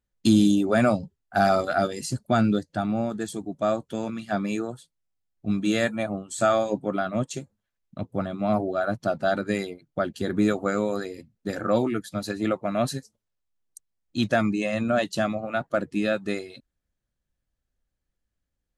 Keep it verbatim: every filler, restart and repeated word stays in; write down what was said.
Y bueno, a, a veces cuando estamos desocupados todos mis amigos, un viernes o un sábado por la noche, nos ponemos a jugar hasta tarde cualquier videojuego de, de Roblox, no sé si lo conoces, y también nos echamos unas partidas de,